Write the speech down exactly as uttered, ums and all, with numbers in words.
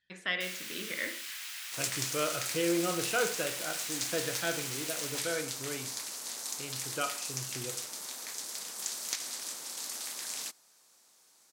Excited to be here. Thank you for appearing on the show today. It's an absolute pleasure having you. That was a very brief introduction to your